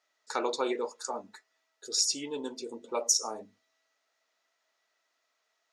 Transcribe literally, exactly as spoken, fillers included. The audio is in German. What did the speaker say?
Carlotta jedoch krank, Christine nimmt ihren Platz ein.